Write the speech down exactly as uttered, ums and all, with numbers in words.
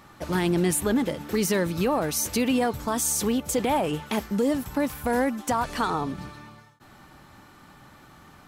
Langham is limited. Reserve your Studio Plus suite today at live preferred dot com.